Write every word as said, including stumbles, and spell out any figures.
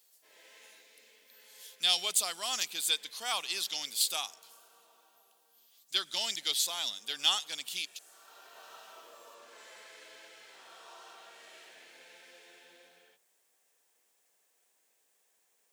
Now, what's ironic is that the crowd is going to stop. They're going to go silent. They're not going to keep.